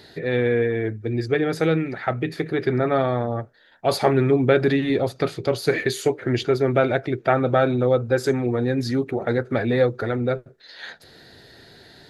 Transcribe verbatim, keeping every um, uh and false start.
آه، بالنسبة لي مثلا حبيت فكرة إن أنا أصحى من النوم بدري، أفطر فطار صحي الصبح، مش لازم بقى الأكل بتاعنا بقى اللي هو الدسم ومليان زيوت وحاجات مقلية والكلام ده.